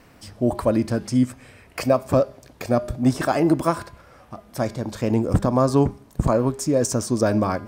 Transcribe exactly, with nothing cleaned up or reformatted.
hochqualitativ, knapp, knapp nicht reingebracht. Zeigt er im Training öfter mal so. Fallrückzieher, ist das so sein Magen?